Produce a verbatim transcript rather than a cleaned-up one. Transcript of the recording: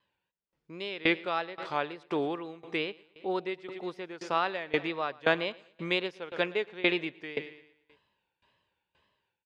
नेरे काले खाली store room ते ओहदे च कुसै दे साह लैने दी आवाज़ा ने मेरे सरकंडे खरेड़ी दित्ते।